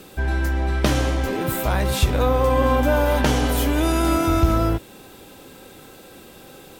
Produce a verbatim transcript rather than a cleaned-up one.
If I show the